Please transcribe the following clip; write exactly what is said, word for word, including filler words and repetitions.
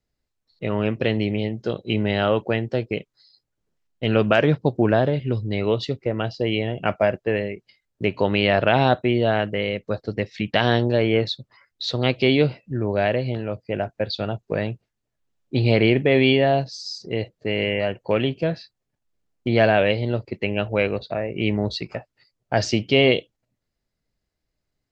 en un emprendimiento y me he dado cuenta que en los barrios populares los negocios que más se llenan, aparte de, de comida rápida, de puestos de fritanga y eso, son aquellos lugares en los que las personas pueden ingerir bebidas este, alcohólicas y a la vez en los que tengan juegos, ¿sabes? Y música. Así que